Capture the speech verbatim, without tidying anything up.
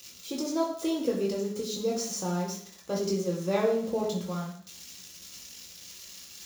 She does not think of it as a teaching exercise, but it is a very important one.